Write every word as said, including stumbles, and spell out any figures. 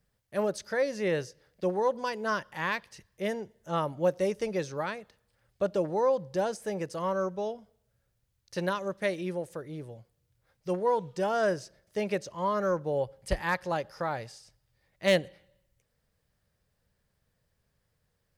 And what's crazy is the world might not act in um, what they think is right, but the world does think it's honorable to not repay evil for evil. The world does think it's honorable to act like Christ. And